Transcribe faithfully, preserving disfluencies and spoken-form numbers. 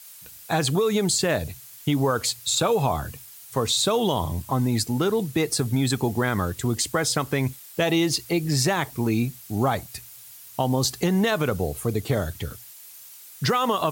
As William said, he works so hard for so long on these little bits of musical grammar to express something that is exactly right, almost inevitable for the character. Drama, of